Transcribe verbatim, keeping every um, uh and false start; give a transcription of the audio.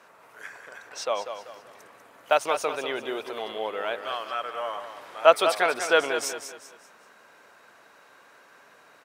So, that's not something you would do with the normal water, right? No, not at all. That's what's kind of disturbing is